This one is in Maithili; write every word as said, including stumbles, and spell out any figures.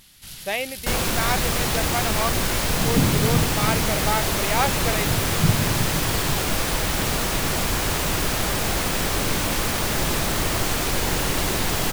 शनि दिन साँझमे जखन हम पिनकोड रोड पार करबाक प्रयास करैत छी